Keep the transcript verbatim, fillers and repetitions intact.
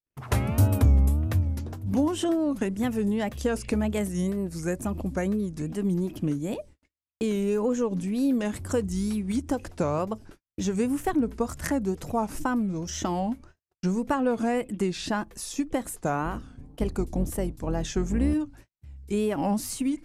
Bonjour et bienvenue à Kiosque Magazine. Vous êtes en compagnie de Dominique Meillet. Et aujourd'hui, mercredi huit octobre, je vais vous faire le portrait de trois femmes au chant. Je vous parlerai des chats superstars, quelques conseils pour la chevelure. Et ensuite,